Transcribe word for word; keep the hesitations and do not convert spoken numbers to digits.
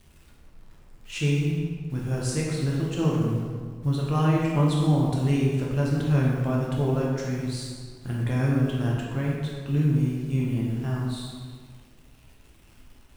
She, with her six little children, was obliged once more to leave the pleasant home by the tall oak trees, and go into that great, gloomy Union House.